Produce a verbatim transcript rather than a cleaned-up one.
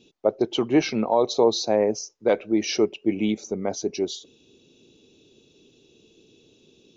but the tradition also says that we should believe the messages